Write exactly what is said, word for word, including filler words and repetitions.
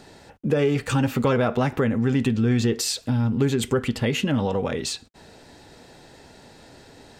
they kind of forgot about BlackBerry, and it really did lose its um, lose its reputation in a lot of ways.